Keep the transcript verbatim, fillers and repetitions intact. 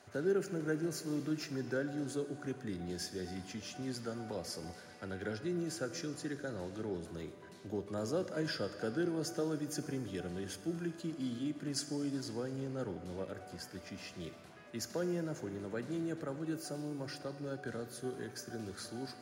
Кадыров наградил свою дочь медалью за укрепление связей Чечни с Донбассом. О награждении сообщил телеканал «Грозный». Год назад Айшат Кадырова стала вице-премьером республики, и ей присвоили звание народного артиста Чечни. Испания на фоне наводнения проводит самую масштабную операцию экстренных служб